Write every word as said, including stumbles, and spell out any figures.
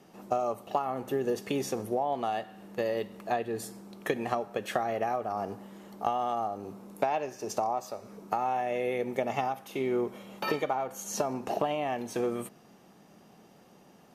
of plowing through this piece of walnut that I just couldn't help but try it out on. Um, that is just awesome. I am going to have to think about some plans of